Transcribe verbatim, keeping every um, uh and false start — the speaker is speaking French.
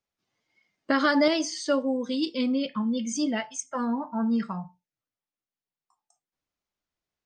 Baranei Sorouri est né en exil à Ispahan en Iran.